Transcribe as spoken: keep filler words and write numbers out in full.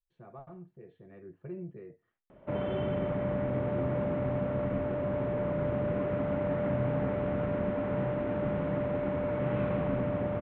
avances en el frente.